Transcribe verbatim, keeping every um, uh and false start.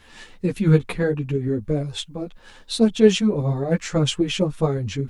if you had cared to do your best, but such as you are, I trust we shall find you